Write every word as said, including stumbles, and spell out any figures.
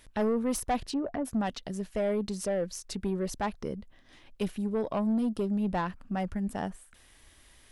I will respect you as much as a fairy deserves to be respected, if you will only give me back my princess."